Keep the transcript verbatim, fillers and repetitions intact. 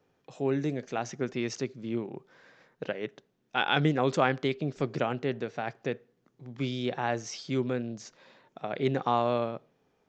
holding a classical theistic view, right? I, I mean, also, I'm taking for granted the fact that we as humans, uh, in our